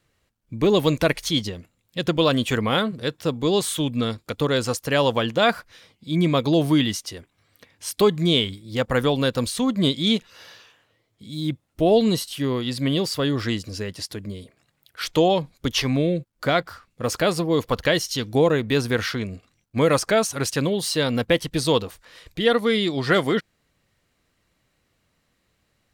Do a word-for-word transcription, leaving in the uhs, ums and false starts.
было в Антарктиде. Это была не тюрьма, это было судно, которое застряло во льдах и не могло вылезти. Сто дней я провел на этом судне и... и полностью изменил свою жизнь за эти сто дней. Что, почему, как, рассказываю в подкасте «Горы без вершин». Мой рассказ растянулся на пять эпизодов. Первый уже вышел.